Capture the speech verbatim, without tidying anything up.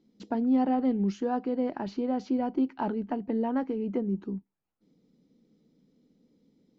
Espainiarraren museoak ere hasiera-hasieratik argitalpen lanak egiten ditu.